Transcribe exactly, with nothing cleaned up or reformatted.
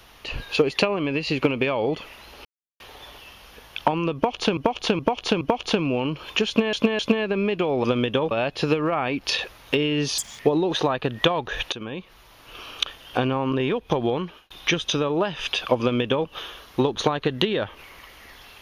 So it's telling me this is going to be old. On the bottom, bottom, bottom, bottom one, just near, near, near the middle, the middle there to the right is what looks like a dog to me. And on the upper one, just to the left of the middle, looks like a deer.